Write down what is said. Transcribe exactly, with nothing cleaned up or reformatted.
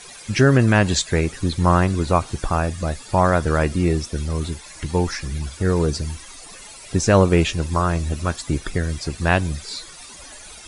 The German magistrate, whose mind was occupied by far other ideas than those of devotion and heroism, this elevation of mind had much the appearance of madness.